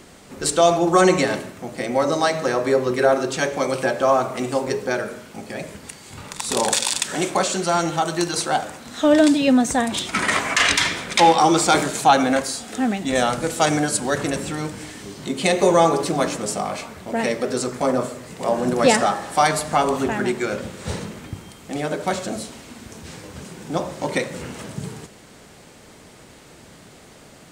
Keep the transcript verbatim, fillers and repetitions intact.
this dog will run again. Okay, more than likely I'll be able to get out of the checkpoint with that dog and he'll get better. Okay, so any questions on how to do this wrap? How long do you massage? Oh, I'll massage her for five minutes. Five minutes. Yeah, a good five minutes of working it through. You can't go wrong with too much massage. Okay, right. But there's a point of, well, when do I yeah. stop? Five's probably Five pretty minutes. good. Any other questions? No? Okay.